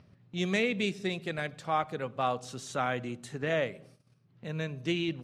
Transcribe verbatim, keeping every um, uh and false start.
You may be thinking I'm talking about society today, and indeed